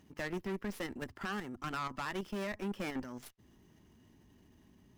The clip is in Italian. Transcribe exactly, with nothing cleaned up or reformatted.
thirty-three percent with Prime on all body care and candles.